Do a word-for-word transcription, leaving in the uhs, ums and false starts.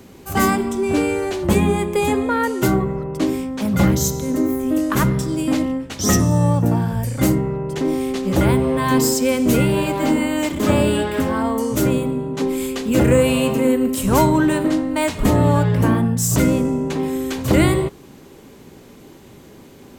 Sé niður Reykháfinn í rauðum kjólum með pokann sinn.